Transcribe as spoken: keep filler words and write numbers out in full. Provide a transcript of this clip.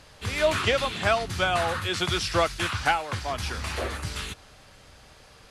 Neil Give 'em Hell Bell is a destructive power puncher.